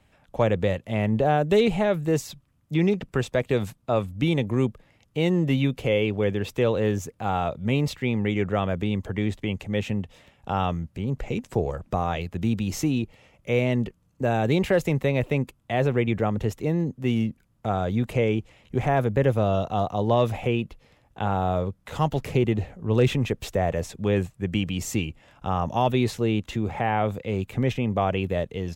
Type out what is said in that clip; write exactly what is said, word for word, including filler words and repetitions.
quite a bit. And uh, they have this unique perspective of being a group in the U K where there still is uh, mainstream radio drama being produced, being commissioned, um, being paid for by the B B C. And uh, the interesting thing, I think, as a radio dramatist in the uh, U K, you have a bit of a, a, a love-hate, uh, complicated relationship status with the B B C. Um, obviously, to have a commissioning body that is